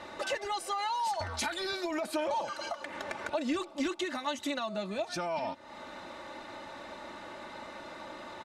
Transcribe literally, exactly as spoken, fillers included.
이렇게 늘었어요. 자기는 놀랐어요. 어? 아니 이렇게, 이렇게 강한 슈팅이 나온다고요? 자.